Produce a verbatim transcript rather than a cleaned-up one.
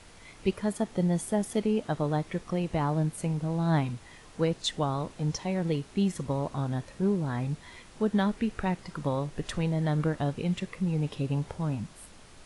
because of the necessity of electrically balancing the line, which, while entirely feasible on a through line, would not be practicable between a number of intercommunicating points.